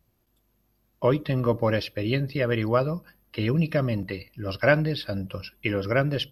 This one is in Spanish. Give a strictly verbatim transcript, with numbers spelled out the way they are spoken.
Hoy tengo por experiencia averiguado que únicamente los grandes santos y los grandes